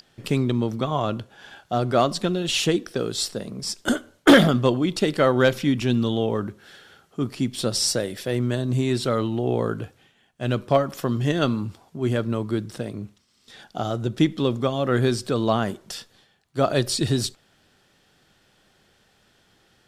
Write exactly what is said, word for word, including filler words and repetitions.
the kingdom of God, uh, God's going to shake those things. But we take our refuge in the Lord who keeps us safe. Amen. He is our Lord. And apart from him, we have no good thing. Uh, the people of God are his delight. God, it's his